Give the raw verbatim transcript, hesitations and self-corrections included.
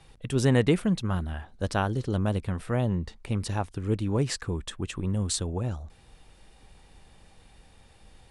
It was in a different manner that our little American friend came to have the ruddy waistcoat which we know so well.